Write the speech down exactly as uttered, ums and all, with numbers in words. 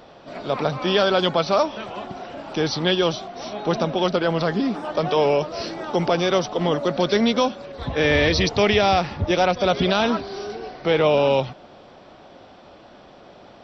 la plantilla del año pasado, que sin ellos pues tampoco estaríamos aquí, tanto compañeros como el cuerpo técnico. Eh, es historia llegar hasta la final, pero